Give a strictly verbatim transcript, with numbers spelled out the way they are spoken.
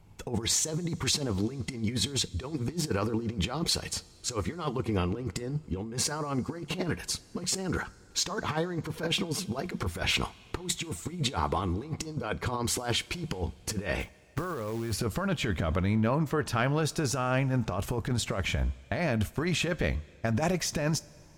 Over seventy percent of LinkedIn users don't visit other leading job sites. So if you're not looking on LinkedIn, you'll miss out on great candidates like Sandra. Start hiring professionals like a professional. Post your free job on linkedin.com slash people today. Burrow is a furniture company known for timeless design and thoughtful construction and free shipping. And that extends